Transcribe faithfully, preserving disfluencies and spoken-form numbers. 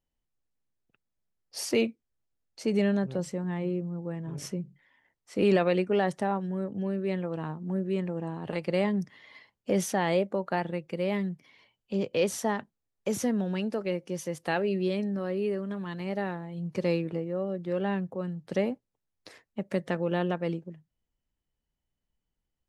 Sí, sí, tiene una Mm, actuación ahí muy buena, mm, sí. Sí, la película estaba muy, muy bien lograda, muy bien lograda. Recrean esa época, recrean e- esa, ese momento que, que se está viviendo ahí de una manera increíble. Yo, yo la encontré espectacular la película.